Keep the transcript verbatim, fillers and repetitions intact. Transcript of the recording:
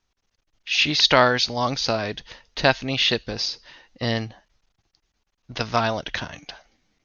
She stars alongside Tiffany Shepis in "The Violent Kind".